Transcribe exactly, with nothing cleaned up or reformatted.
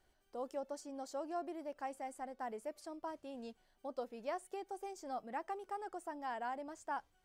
東京都心の商業ビルで開催されたレセプションパーティーに元フィギュアスケート選手の村上佳菜子さんが現れました。